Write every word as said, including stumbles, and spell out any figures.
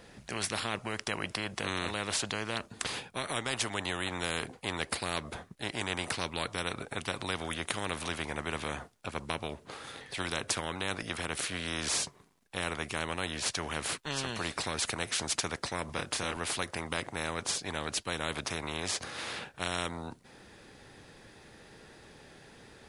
there was the hard work that we did that mm. allowed us to do that. I, I imagine when you're in the in the club, in any club like that, at, at that level, you're kind of living in a bit of a of a bubble through that time. Now that you've had a few years out of the game, I know you still have mm. some pretty close connections to the club, but uh, reflecting back now, it's you know it's been over ten years. Um,